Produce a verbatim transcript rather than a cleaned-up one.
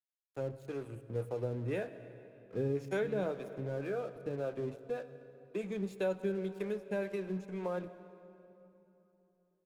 tartışırız üstüne falan diye. Ee, şöyle abi senaryo, senaryo işte. Bir gün işte atıyorum ikimiz herkesin için malik